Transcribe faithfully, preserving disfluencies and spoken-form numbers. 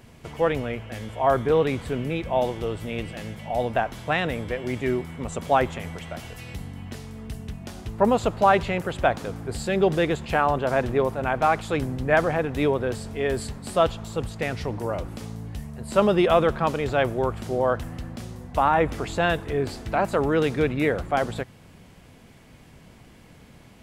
accordingly, and our ability to meet all of those needs and all of that planning that we do from a supply chain perspective. From a supply chain perspective, the single biggest challenge I've had to deal with, and I've actually never had to deal with this, is such substantial growth. And some of the other companies I've worked for, five percent is, that's a really good year, five percent.